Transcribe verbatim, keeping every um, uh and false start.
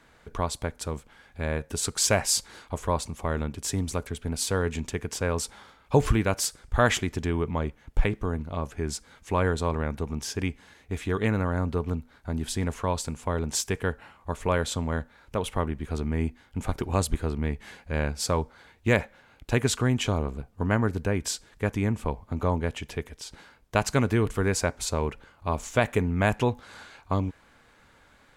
the prospects of uh, the success of Frost and Fireland. It seems like there's been a surge in ticket sales. Hopefully that's partially to do with my papering of his flyers all around Dublin City. If you're in and around Dublin and you've seen a Frost and Fireland sticker or flyer somewhere, that was probably because of me. In fact, it was because of me. Uh, so, yeah, take a screenshot of it. Remember the dates, get the info, and go and get your tickets. That's going to do it for this episode of Feckin' Metal. Um,